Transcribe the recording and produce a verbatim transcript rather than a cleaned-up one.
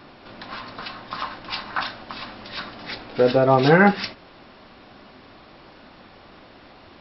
Thread that on there.